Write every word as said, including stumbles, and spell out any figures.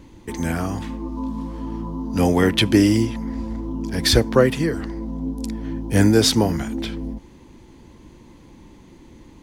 Right now, nowhere to be except right here, in this moment.